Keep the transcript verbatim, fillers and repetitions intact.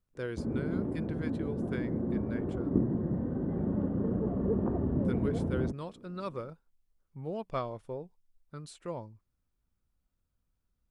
There is no individual thing in nature than which there is not another more powerful and strong.